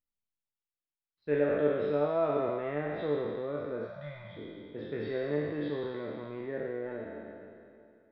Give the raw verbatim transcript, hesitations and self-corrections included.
Se le autorizaba a bromear sobre todas las cosas, especialmente sobre la familia real.